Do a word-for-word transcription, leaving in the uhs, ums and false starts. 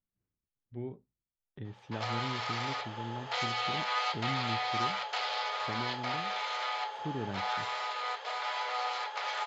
Bu e, silahların yapımında kullanılan çeliklerin en meşhuru zamanında Suriye'den çıkmış.